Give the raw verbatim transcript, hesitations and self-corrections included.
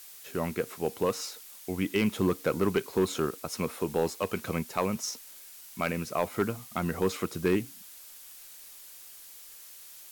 here on Get Football Plus, where we aim to look that little bit closer at some of football's up-and-coming talents. My name is Alfred. I'm your host for today.